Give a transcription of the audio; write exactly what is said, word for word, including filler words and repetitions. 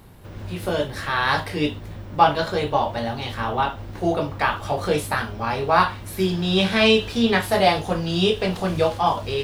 พี่เฟิร์นคะคือบอลก็เคยบอกไปแล้วไงคะว่าผู้กำกับเขาเคยสั่งไว้ว่าซีนนี้ให้พี่นักแสดงคนนี้เป็นคนยกออกเอง